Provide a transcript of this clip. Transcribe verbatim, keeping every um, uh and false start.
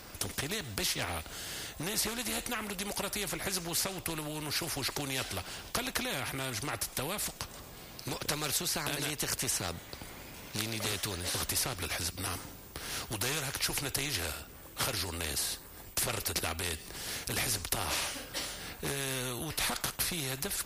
انقلاب بشعة. الناس يا ولدي هات نعملوا ديمقراطية في الحزب وصوتوا ونشوفوا شكون يطلع. قال لك لا، احنا جماعة التوافق. مؤتمر سوسة عملية اغتصاب لنداء تونس. اغتصاب للحزب نعم، وداير هك تشوف نتائجها، خرجوا الناس، تفرتت العباد، الحزب طاح، اه وتحقق فيه هدف